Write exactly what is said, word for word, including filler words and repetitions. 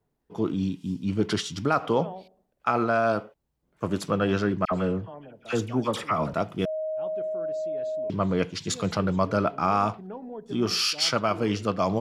i, i, i wyczyścić blatu, ale powiedzmy, no jeżeli mamy, to jest długotrwałe, tak? Więc mamy jakiś nieskończony model, a już trzeba wyjść do domu